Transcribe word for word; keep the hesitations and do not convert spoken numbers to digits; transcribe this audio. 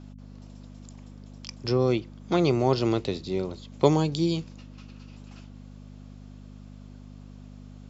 джой мы не можем это сделать помоги